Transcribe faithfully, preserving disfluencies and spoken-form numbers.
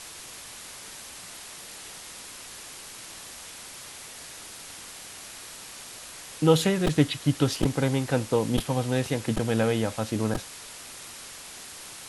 No sé, desde chiquito siempre me encantó. Mis papás me decían que yo me la veía fácil unas